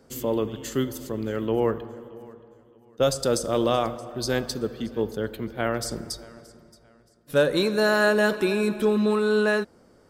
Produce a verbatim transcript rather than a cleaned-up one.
follow the truth from their Lord. Thus does Allah present to the people their comparisons. فَإِذَا لَقِيتُمُ الَّذِينَ